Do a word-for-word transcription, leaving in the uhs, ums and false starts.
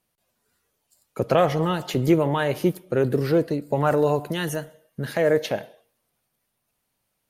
Котра жона чи діва має хіть придружити померлого князя, нехай рече.